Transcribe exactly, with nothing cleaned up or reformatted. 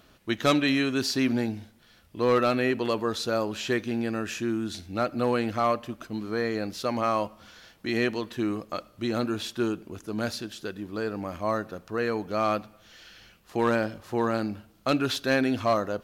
We come to you this evening, Lord, unable of ourselves, shaking in our shoes, not knowing how to convey and somehow be able to uh, be understood with the message that you've laid on my heart. I pray, oh God, for a, for an understanding heart. I